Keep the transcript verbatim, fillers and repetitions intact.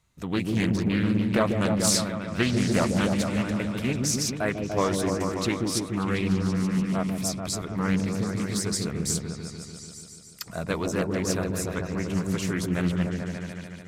The weekend new government's the new government against a proposal to protect marine uh, Pacific marine ecosystems. Uh, that was at the South Pacific Regional Fisheries Management